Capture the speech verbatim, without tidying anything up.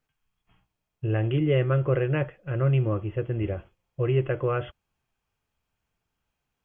Langile emankorrenak anonimoak izaten dira, horietako asko